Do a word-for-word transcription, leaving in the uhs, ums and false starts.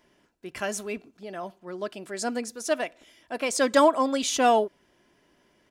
because we, you know, we're looking for something specific. Okay, so don't only show